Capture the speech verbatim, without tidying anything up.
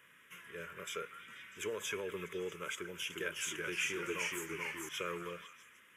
Yeah, that's it. There's one or two holding the board, and actually once you get the shield off. So uh,